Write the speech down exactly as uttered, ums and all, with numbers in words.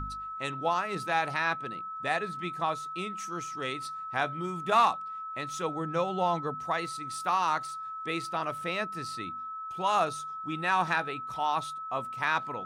And why is that happening? That is because interest rates have moved up. And so we're no longer pricing stocks based on a fantasy. Plus, we now have a cost of capital.